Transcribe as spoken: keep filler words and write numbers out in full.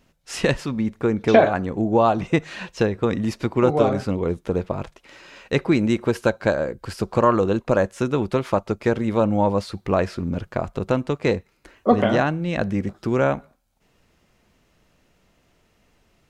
sia su Bitcoin che certo. uranio, uguali, cioè gli speculatori uguali. Sono uguali da tutte le parti. E quindi questa, questo crollo del prezzo è dovuto al fatto che arriva nuova supply sul mercato, tanto che okay. negli anni addirittura